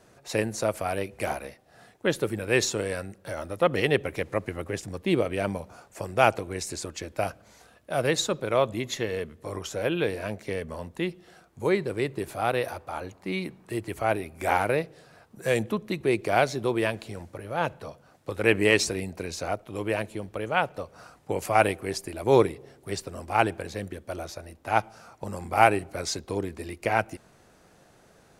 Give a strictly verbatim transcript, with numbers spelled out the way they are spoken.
senza fare gare. Questo fino adesso è andato bene perché proprio per questo motivo abbiamo fondato queste società. Adesso però dice Bruxelles e anche Monti, voi dovete fare appalti, dovete fare gare in tutti quei casi dove anche un privato potrebbe essere interessato, dove anche un privato può fare questi lavori. Questo non vale per esempio per la sanità o non vale per settori delicati.